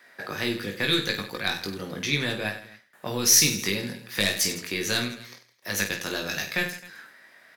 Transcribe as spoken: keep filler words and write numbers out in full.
a helyükre kerültek, akkor átugrom a Gmailbe, ahol szintén felcímkézem ezeket a leveleket,